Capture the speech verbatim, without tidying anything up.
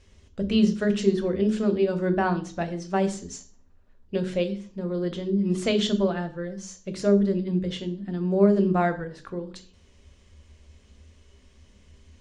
But these virtues were infinitely overbalanced by his vices. No faith, no religion, insatiable avarice, exorbitant ambition, and a more than barbarous cruelty.